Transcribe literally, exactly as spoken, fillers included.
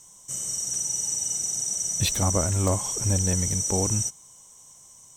Ich grabe ein Loch in den lehmigen Boden